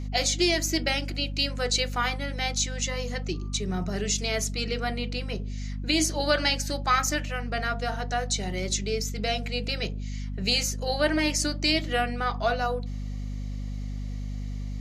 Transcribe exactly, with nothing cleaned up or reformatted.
HDFC બેંકની team વચ્ચે final match યોજાઈ હતી, જેમાં ભરૂચની એસપી ઇલેવનની ટીમે વીસ ઓવરમાં એકસો પાસઠ રન બનાવ્યા હતા, જ્યારે એચડીએફસી બેંકની ટીમે વીસ ઓવરમાં એકસો તેર રનમાં ઓલ આઉટ